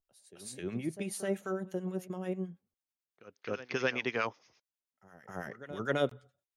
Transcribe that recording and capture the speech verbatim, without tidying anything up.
assume you'd be safer than with mine. Good, good, because I need to go. All right, all right. We're gonna, we're gonna